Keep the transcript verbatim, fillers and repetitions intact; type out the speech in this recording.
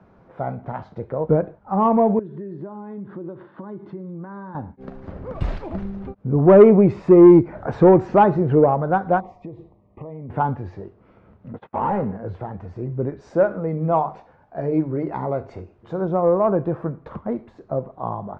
fantastical, but armor was designed for the fighting man. The way we see a sword slicing through armor, that, that's just plain fantasy. It's fine as fantasy, but it's certainly not a reality. So there's a lot of different types of armor.